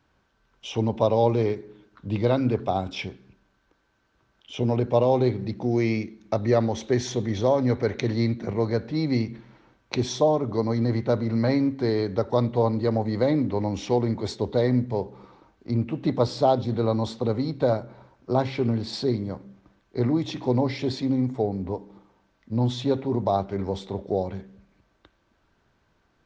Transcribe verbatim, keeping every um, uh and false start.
Sono parole di grande pace. Sono le parole di cui abbiamo spesso bisogno perché gli interrogativi che sorgono inevitabilmente da quanto andiamo vivendo, non solo in questo tempo, in tutti i passaggi della nostra vita, lasciano il segno e Lui ci conosce sino in fondo. Non sia turbato il vostro cuore.